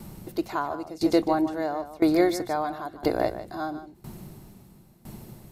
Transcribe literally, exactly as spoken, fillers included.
fifty cal because you did one drill three years ago on how to do it. Um,